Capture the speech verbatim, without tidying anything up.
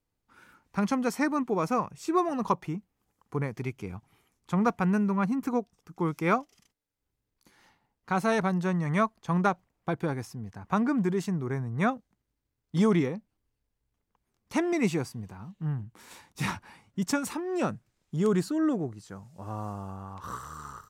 당첨자 세 분 뽑아서 씹어먹는 커피 보내드릴게요. 정답 받는 동안 힌트곡 듣고 올게요. 가사의 반전 영역 정답 발표하겠습니다. 방금 들으신 노래는요, 이효리의 텐 미닛이었습니다. 음. 자, 이천삼 년 이효리 솔로곡이죠. 와,